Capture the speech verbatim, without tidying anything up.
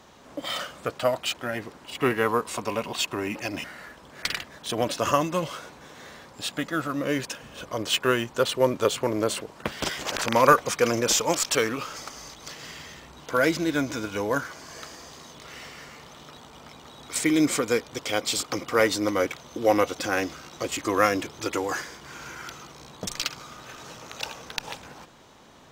the torque screwdriver for the little screw in here. So once the handle, the speaker's removed, and the screw, this one, this one and this one, it's a matter of getting this soft tool, prising it into the door, feeling for the, the catches and prising them out one at a time as you go round the door.